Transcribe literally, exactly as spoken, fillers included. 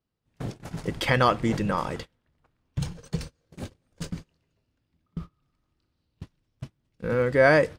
It cannot be denied. Okay.